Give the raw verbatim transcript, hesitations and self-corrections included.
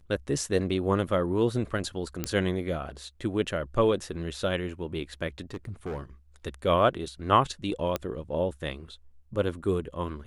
Let this then be one of our rules and principles concerning the gods, to which our poets and reciters will be expected to conform, that God is not the author of all things, but of good only.